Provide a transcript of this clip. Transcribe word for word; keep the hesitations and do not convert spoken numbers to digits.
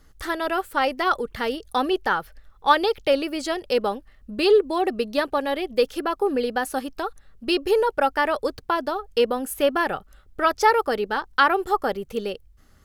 ଥାନର ଫାଇଦା ଉଠାଇ ଅମିତାଭ ଅନେକ ଟେଲିଭିଜନ ଏବଂ ବିଲବୋର୍ଡ ବିଜ୍ଞାପନରେ ଦେଖିବାକୁ ମିଳିବା ସହିତ ବିଭିନ୍ନ ପ୍ରକାର ଉତ୍ପାଦ ଏବଂ ସେବାର ପ୍ରଚାର କରିବା ଆରମ୍ଭ କରିଥିଲେ ।